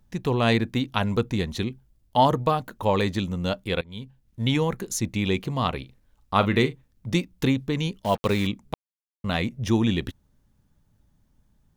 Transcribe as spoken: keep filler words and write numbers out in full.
തൊള്ളായിരത്തി അമ്പത്തിയഞ്ചിൽ ഓർബാക്ക് കോളേജിൽ നിന്ന് ഇറങ്ങി ന്യൂയോർക്ക് സിറ്റിയിലേക്ക് മാറി, അവിടെ ദി ത്രീപെന്നി ഓപ്പറയിൽ പകരക്കാരനായി ജോലി ലഭിച്ചു.